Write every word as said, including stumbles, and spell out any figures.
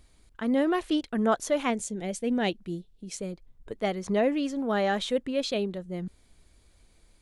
"I know my feet are not so handsome as they might be," he said, "but that is no reason why I should be ashamed of them."